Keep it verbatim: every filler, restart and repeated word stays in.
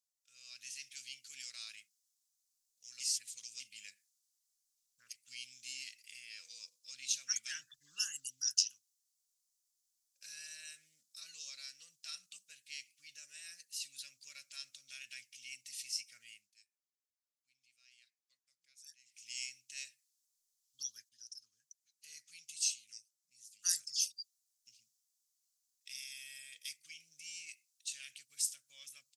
uh, ad esempio vincoli orari, o un lavoro favoribile, e quindi eh, o, o diciamo anche, van- anche online immagino. Ehm, allora, non tanto, perché qui da me si usa ancora tanto andare dal cliente fisicamente, quindi vai a, proprio a casa del cliente. Dove? Qui da te dove? Eh, qui in Ticino, in Svizzera. Ah, in Ticino. E, e quindi c'è anche questa cosa